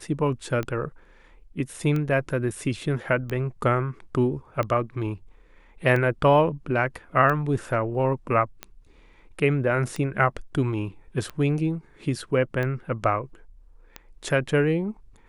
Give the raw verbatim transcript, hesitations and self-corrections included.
possible chatter. It seemed that a decision had been come to about me, and a tall black arm with a war club came dancing up to me, swinging his weapon about. Chattering,